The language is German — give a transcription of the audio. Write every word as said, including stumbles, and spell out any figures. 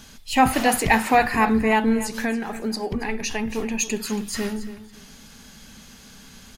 Ich hoffe, dass Sie Erfolg haben werden. Sie können auf unsere uneingeschränkte Unterstützung zählen.